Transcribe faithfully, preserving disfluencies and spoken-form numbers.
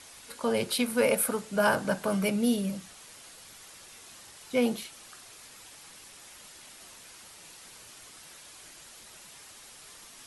coletivo é fruto da, da pandemia? Gente,